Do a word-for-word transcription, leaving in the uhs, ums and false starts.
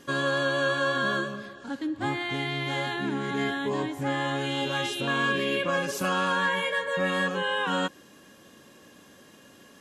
Up in paradise, paradise, valley by the side of the river.